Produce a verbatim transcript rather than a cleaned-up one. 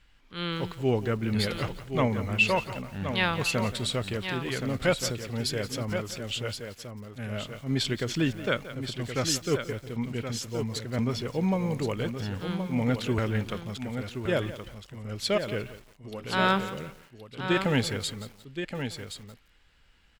Mm. Och våga bli mer öppna om de här sakerna. Mm. Ja. Och sen också söka hjälp ja. i det. Men på ett sätt kan man säga att samhället kanske eh, har misslyckats lite. För de flesta uppger att de vet inte vad man ska vända sig om man mår dåligt. Mm. Och många tror heller inte att man ska få hjälp. Att man väl söker vård. Ja. Så det kan man ju se som ett...